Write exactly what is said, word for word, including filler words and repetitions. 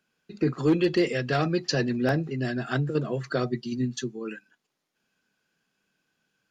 begründete er damit, seinem Land in einer anderen Aufgabe dienen zu wollen.